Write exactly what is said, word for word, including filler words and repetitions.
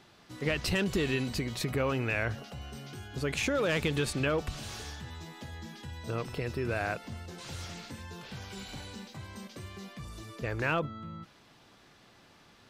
I got tempted into to going there. I was like, surely I can just nope. Nope, can't do that. Okay, I'm now